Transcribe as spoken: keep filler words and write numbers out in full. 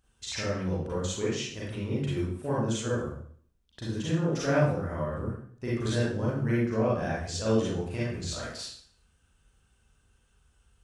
This charming little burn switch emptying into form this river. To the general traveler, however, they present one great drawback as eligible camping sites.